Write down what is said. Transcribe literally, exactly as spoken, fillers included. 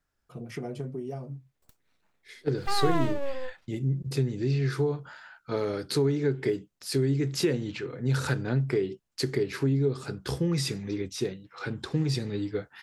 可能是完全不一样的。是的，所以你就你的意思是说，呃，作为一个给作为一个建议者，你很难给就给出一个很通行的一个建议，很通行的一个